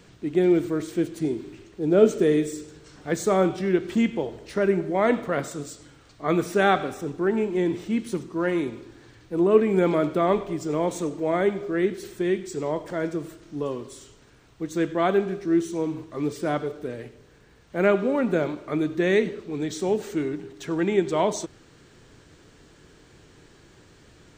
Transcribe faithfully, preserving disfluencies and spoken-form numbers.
beginning with verse fifteen. In those days, I saw in Judah people treading wine presses on the Sabbath and bringing in heaps of grain and loading them on donkeys, and also wine, grapes, figs, and all kinds of loads, which they brought into Jerusalem on the Sabbath day. And I warned them on the day when they sold food, Tyrians also,